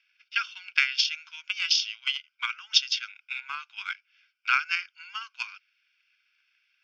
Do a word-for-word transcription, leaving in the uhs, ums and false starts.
迄皇帝身躯边的侍卫嘛拢是穿黄马褂，那安尼黄马褂。